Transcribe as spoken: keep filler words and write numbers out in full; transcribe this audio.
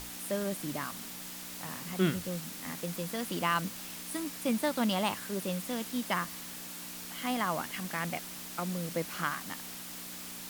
เซอร์สีดำอ่าถ้าที่ดูอ่าเป็นเซ็นเซอร์สีดำซึ่งเซ็นเซอร์ตัวนี้แหละคือเซ็นเซอร์ที่จะให้เราอะทำการแบบเอามือไปผ่านอะ